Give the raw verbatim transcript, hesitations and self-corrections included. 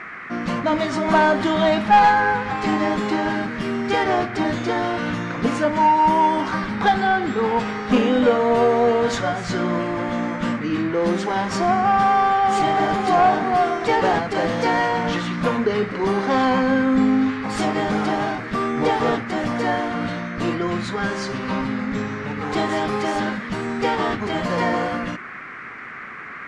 La maison, la tour Eiffel. Quand mes amours prennent l'eau, l'île aux oiseaux, l'île aux oiseaux. Je suis tombé pour elle. L'île aux oiseaux.